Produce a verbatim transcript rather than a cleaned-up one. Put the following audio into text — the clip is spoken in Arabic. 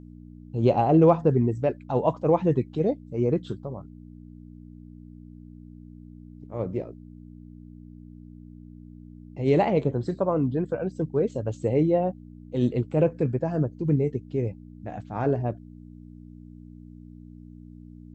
هي اقل واحده بالنسبه لك او اكتر واحده تتكره؟ هي ريتشل طبعا. اه دي. هي لا، هي كتمثيل طبعا جينيفر انستون كويسه، بس هي ال الكاركتر بتاعها مكتوب ان هي تتكره بافعالها.